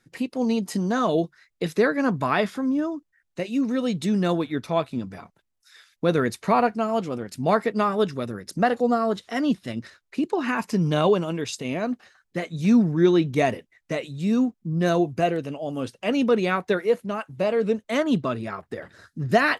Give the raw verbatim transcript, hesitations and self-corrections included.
People need to know, if they're going to buy from you, that you really do know what you're talking about. Whether it's product knowledge, whether it's market knowledge, whether it's medical knowledge, anything, people have to know and understand that you really get it, that you know better than almost anybody out there, if not better than anybody out there. That